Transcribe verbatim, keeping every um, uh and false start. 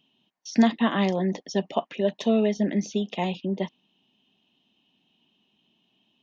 Snapper Island is a popular tourism and sea kayaking destination.